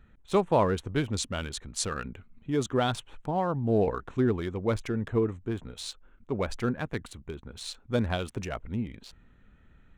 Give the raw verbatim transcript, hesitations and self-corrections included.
So far as the businessman is concerned, he has grasped far more clearly the Western code of business, the Western ethics of business, than has the Japanese.